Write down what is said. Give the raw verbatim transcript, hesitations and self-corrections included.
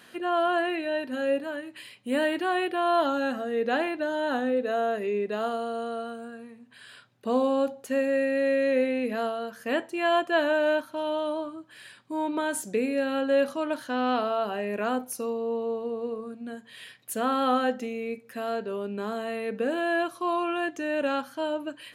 פותח את ידך ומשביע לכל חי רצון. צדיק אדוני בכל דרכיו